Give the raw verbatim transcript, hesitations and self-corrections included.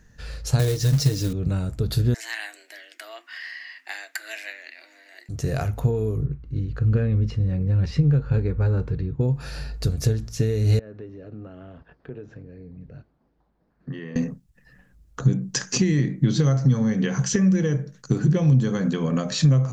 사회 전체적으로나 또 주변 사람들도 아, 그거를 어, 이제 알코올이 건강에 미치는 영향을 심각하게 받아들이고 좀 절제해야 되지 않나 그런 생각입니다. 예. 그 특히 요새 같은 경우에 이제 학생들의 그 흡연 문제가 이제 워낙 심각하고